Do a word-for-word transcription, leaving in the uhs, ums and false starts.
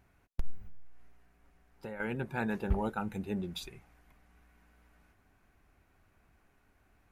They are independent and work on contingency.